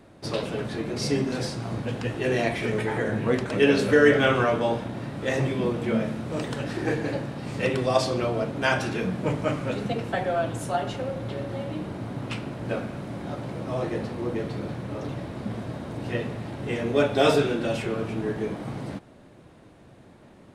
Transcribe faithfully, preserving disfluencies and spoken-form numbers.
So folks, you can see this in action over here. It is very memorable, and you will enjoy it. And you will also know what not to do. Do you think if I go on a slideshow, we'll do it maybe? No. Okay. I'll get to, we'll get to it. Okay. And what does an industrial engineer do?